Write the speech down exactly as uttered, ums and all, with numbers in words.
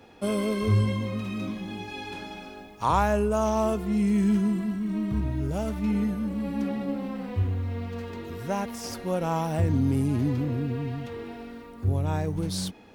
I love you, love you, that's what I mean when I whisper